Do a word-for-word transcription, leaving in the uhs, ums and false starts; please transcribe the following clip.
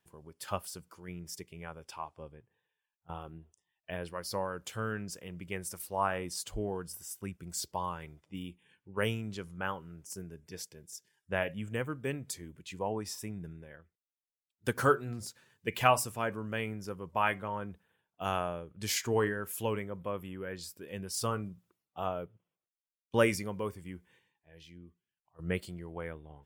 or with tufts of green sticking out the top of it. Um, as Rysara turns and begins to fly towards the sleeping spine, the range of mountains in the distance that you've never been to, but you've always seen them there. The curtains, the calcified remains of a bygone uh, destroyer floating above you, as the, and the sun uh, blazing on both of you as you are making your way along.